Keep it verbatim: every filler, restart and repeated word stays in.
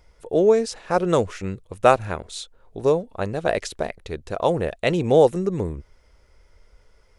I've always had a notion of that house, although I never expected to own it any more than the moon.